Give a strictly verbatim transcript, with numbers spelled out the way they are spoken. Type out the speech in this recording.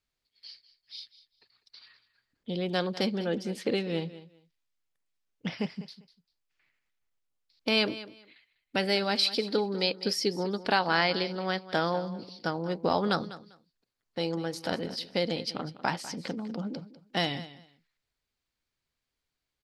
Ele ainda não terminou de escrever. É, mas aí eu acho que do, me- do segundo pra lá ele não é tão, tão igual, não. Tem uma história diferente, uma parte assim que eu não abordou. É.